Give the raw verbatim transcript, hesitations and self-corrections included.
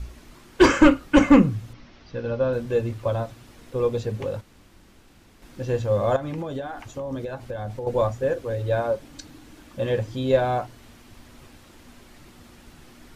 Se trata de, de disparar todo lo que se pueda. Es eso, ahora mismo ya solo me queda esperar. Poco puedo hacer, pues ya energía...